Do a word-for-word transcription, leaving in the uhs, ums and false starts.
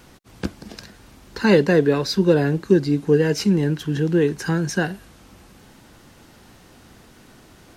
他也代表苏格兰各级国家青年足球队参赛。